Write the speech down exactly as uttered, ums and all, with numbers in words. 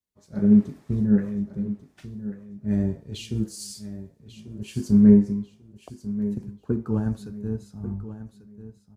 I don't need to clean her and I don't need to clean her and, and it shoots and it shoots, it shoots amazing. It shoots amazing. Take a quick glance at this. Quick glance at this.